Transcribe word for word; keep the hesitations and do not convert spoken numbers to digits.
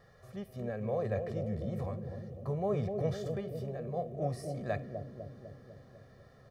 finalement est la clé du livre, comment il construit finalement aussi la